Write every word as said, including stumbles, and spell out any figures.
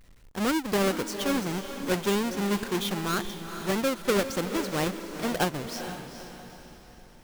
Among the delegates chosen were James and Lucretia Mott, Wendell Phillips and his wife, and others.